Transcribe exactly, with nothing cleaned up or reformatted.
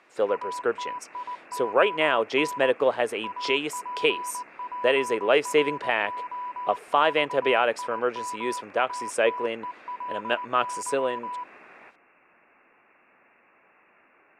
fill their prescriptions. So right now, Jase Medical has a Jase case. That is a life-saving pack of five antibiotics for emergency use from doxycycline and amoxicillin